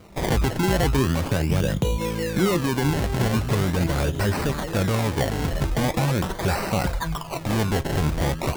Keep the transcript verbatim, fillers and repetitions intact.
Flera grundsäljare erbjuder mäklaren följden här per sexta dagen och allt klaffar med bottenpata.